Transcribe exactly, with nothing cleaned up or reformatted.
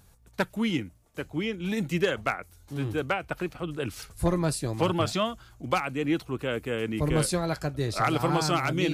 تكوين تكوين الانتداب بعد بعد تقريبا حدود ألف فورماسيون فورماسيون وبعد يعني يدخلوا ك يعني فورماسيون على قداش على فورماسيون عامين